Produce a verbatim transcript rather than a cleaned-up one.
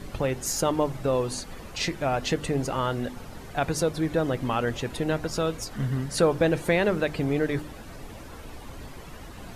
played some of those ch- uh, chiptunes on episodes we've done, like modern chiptune episodes. Mm-hmm. So I've been a fan of that community